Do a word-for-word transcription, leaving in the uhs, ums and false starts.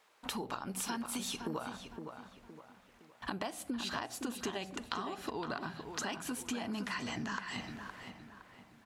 Oktober um zwanzig Uhr. Am besten schreibst du es direkt auf oder trägst es dir in den Kalender ein.